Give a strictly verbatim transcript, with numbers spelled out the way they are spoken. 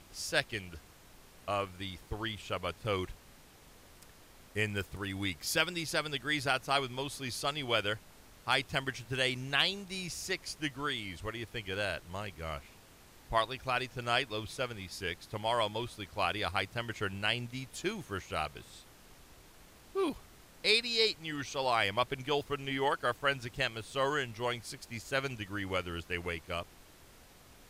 second of the three Shabbatot in the three weeks. seventy-seven degrees outside with mostly sunny weather. High temperature today, ninety-six degrees. What do you think of that? My gosh. Partly cloudy tonight, low seventy-six. Tomorrow, mostly cloudy, a high temperature ninety-two for Shabbos. Whew. eighty-eight in Yerushalayim. Up in Guilford, New York, our friends at Camp Mesorah enjoying sixty-seven degree weather as they wake up.